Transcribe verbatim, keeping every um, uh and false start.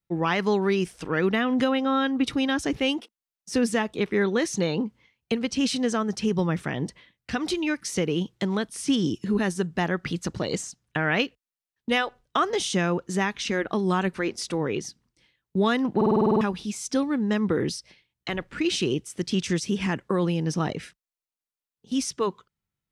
rivalry throwdown going on between us, I think. So Zach, if you're listening, invitation is on the table, my friend. Come to New York City and let's see who has the better pizza place. All right. Now, on the show, Zach shared a lot of great stories. One, how he still remembers and appreciates the teachers he had early in his life. He spoke